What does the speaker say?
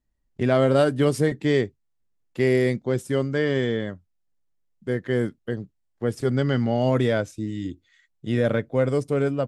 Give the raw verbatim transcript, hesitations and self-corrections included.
Y la verdad, yo sé que, que en cuestión de, de que en cuestión de memorias y, y de recuerdos, tú eres la